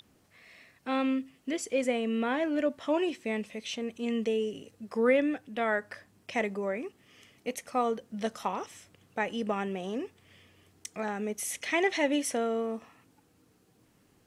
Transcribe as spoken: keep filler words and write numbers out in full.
Um, this is a My Little Pony fanfiction in the grim dark category. It's called The Cough by Ebon Main. Um, it's kind of heavy, so